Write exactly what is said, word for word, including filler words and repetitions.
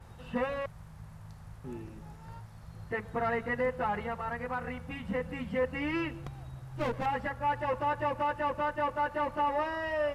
छे टिप्पर वाले कहते ताड़ियां मारेंगे पर रिपी छेती छेती चौथा छक्का चौथा चौथा चौथा चौथा चौथा वो